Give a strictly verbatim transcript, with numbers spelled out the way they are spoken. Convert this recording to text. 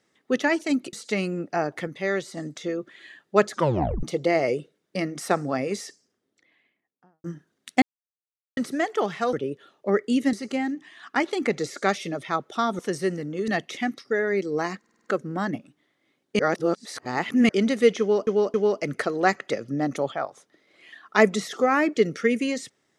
which I think is an interesting uh, comparison to what's going on today in some ways. Um, and since mental health, or even again, I think a discussion of how poverty is in the news and a temporary lack of money in individual and collective mental health. I've described in previous